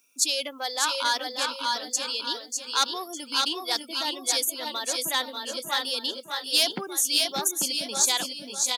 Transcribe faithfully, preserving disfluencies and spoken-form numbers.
చేయడం వల్ల ఆరోగ్యానికి మంచిది అని అపోహలు వీడి రక్తదానం చేసిన మరో ప్రాణం నిలపాలి అని ఏపూరు శ్రీనివాస్ పిలుపునిచ్చారు.